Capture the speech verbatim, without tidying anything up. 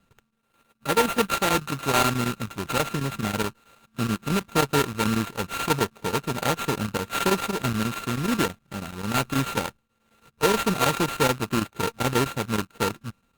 Others have tried to draw me into addressing this matter in the inappropriate venues of civil court and also in both social and mainstream media, and I will not do so. Olson also said that these, quote, others have made, quote,